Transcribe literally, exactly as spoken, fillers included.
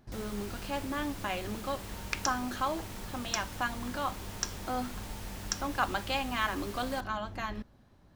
เออมึงก็แค่นั่งไปแล้วมึงก็ฟังเขาทำไมอยากฟังมึงก็เออต้องกลับมาแก้งานอ่ะมึงก็เลือกเอาแล้วกัน